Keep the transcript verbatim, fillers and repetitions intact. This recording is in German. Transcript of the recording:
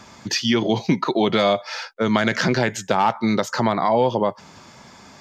oder äh, meine Krankheitsdaten, das kann man auch, aber